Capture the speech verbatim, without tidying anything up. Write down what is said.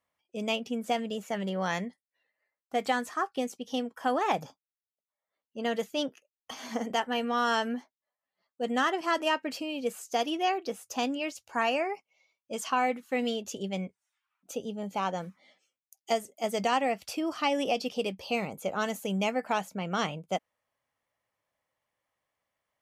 in nineteen seventy seventy-one that Johns Hopkins became co-ed. You know, to think that my mom would not have had the opportunity to study there just ten years prior is hard for me to even to even fathom. As as a daughter of two highly educated parents, it honestly never crossed my mind that